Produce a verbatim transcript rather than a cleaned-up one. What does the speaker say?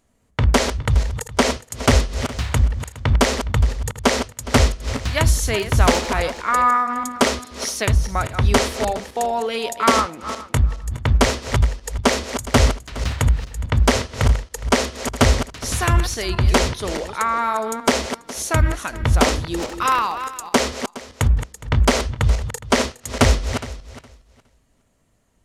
一四就係啱，食物要放玻璃罌。三四叫做拗，身痕就要拗。